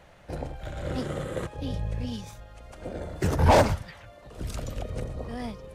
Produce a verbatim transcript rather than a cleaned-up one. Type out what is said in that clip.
Hey, hey, breathe. Good.